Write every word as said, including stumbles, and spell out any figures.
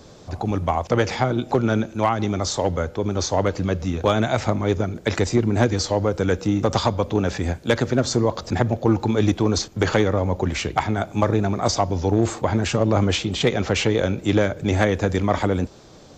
بعضكم البعض. بطبيعة الحال كنا نعاني من الصعوبات ومن الصعوبات المادية، وأنا أفهم أيضا الكثير من هذه الصعوبات التي تتخبطون فيها، لكن في نفس الوقت نحب نقول لكم اللي تونس بخير وما كل شيء. احنا مرينا من أصعب الظروف، واحنا إن شاء الله ماشيين شيئا فشيئا إلى نهاية هذه المرحلة.